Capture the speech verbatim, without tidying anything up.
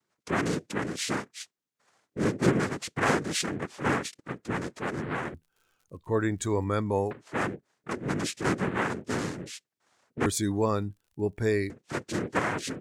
According to a memo, Mercy One will pay